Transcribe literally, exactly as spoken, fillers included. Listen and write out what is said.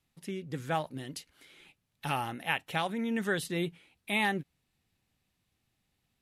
development um, at Calvin University and